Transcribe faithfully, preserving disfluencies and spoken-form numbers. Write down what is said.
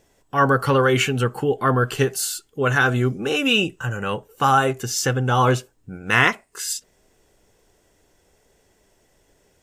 armor colorations or cool armor kits, what have you, maybe, I don't know, five to seven dollars max.